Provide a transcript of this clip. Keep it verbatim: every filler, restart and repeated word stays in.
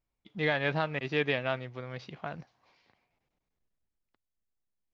你感觉他哪些点让你不那么喜欢呢？